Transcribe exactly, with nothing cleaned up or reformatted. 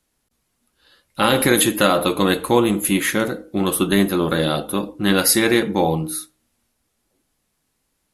Ha anche recitato come Colin Fisher, uno studente laureato, nella serie "Bones".